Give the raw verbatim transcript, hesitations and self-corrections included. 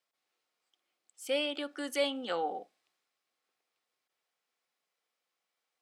勢力全揚